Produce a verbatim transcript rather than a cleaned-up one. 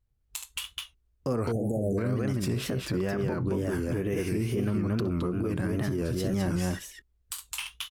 Oruhara rw'eminwa eshatu ya bogoya ruri haihi n'omutumba gw'erangi ya kinyaatsi.